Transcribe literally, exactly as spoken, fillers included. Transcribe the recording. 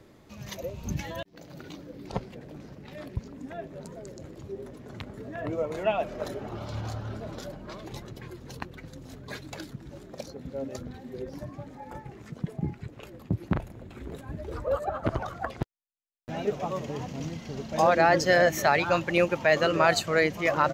और आज सारी कंपनियों के पैदल मार्च हो रही थी। आप